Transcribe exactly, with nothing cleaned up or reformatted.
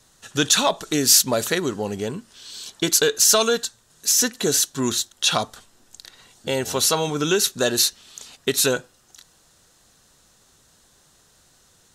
The top is my favorite one again. It's a solid Sitka spruce top. And for someone with a lisp, that is, it's a